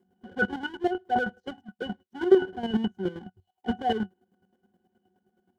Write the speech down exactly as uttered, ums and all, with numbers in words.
The behavior that it's just, it's really fancy. And so